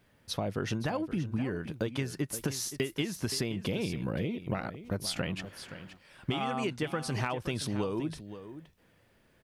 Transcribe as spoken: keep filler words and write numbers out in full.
P S five version. That would be weird. Like, is it's the it is the same game, right? Wow, that's strange. Maybe there'll be a difference in how things load.